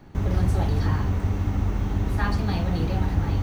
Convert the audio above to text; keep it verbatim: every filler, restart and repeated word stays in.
คุณนนท์สวัสดีค่ะทราบใช่ไหมวันนี้เรียกมาทำไม